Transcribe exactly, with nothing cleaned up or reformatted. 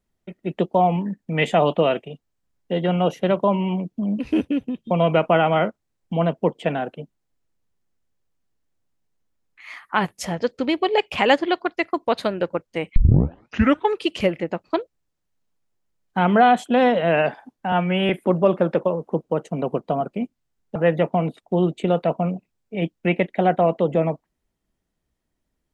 একটু কম মেশা হতো আর কি। এই জন্য সেরকম উম, কোনো ব্যাপার আমার মনে পড়ছে না আর কি। আচ্ছা, তো তুমি বললে খেলাধুলো করতে খুব পছন্দ করতে, কিরকম কি খেলতে তখন? আমরা আসলে আহ, আমি ফুটবল খেলতে খু- খুব পছন্দ করতাম আর কি। তবে যখন স্কুল ছিল তখন এই ক্রিকেট খেলাটা অত